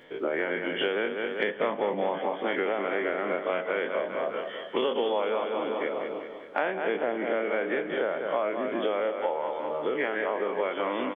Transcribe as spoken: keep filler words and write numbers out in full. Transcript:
yəni büdcələr ehtiyat formalaşmasına görə əmələ gələn vəsaitlər hesabladır. Bu da dolaylı asan ki, ən təhlükəli vəziyyət isə xarici ticarət balanasındadır. Yəni Azərbaycanın